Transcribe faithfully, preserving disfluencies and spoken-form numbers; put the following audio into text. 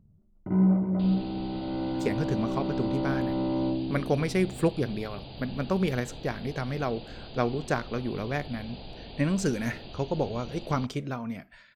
เขียนเขาถึงมาเคาะประตูที่บ้านนะมันคงไม่ใช่ฟลุกอย่างเดียวหรอกมันมันต้องมีอะไรสักอย่างที่ทำให้เราเรารู้จักเราอยู่ละแวกนั้นในหนังสือนะเขาก็บอกว่าไอ้ความคิดเราเนี่ย